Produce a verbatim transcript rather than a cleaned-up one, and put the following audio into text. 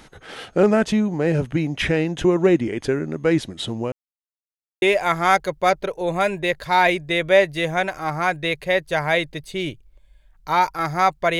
and that you may have been chained to a radiator in a basement somewhere. जे अहाँक पत्र ओहन देखाइ देबय जेहन अहाँ देखय चाहैत छी, आ अहाँ पर्याप्त